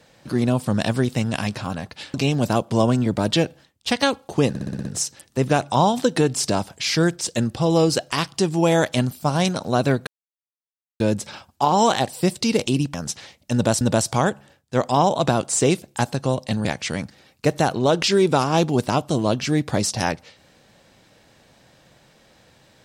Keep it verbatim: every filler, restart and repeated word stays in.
Greeno from Everything Iconic. Game without blowing your budget? Check out Quince. They've got all the good stuff, shirts and polos, activewear, and fine leather goods, all at fifty to eighty pounds. And the best and the best part? They're all about safe, ethical, and manufacturing. Get that luxury vibe without the luxury price tag.